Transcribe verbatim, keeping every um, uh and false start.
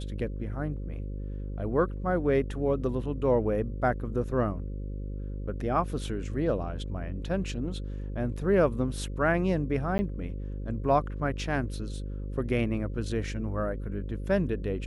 to get behind me, I worked my way toward the little doorway back of the throne. But the officers realized my intentions, and three of them sprang in behind me and blocked my chances for gaining a position where I could have defended